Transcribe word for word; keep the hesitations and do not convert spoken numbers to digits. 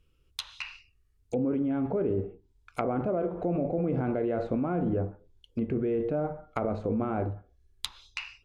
Omu runyankore abantu abarikukomoka omu ihanga rya Somalia nitubeeta Abasomali.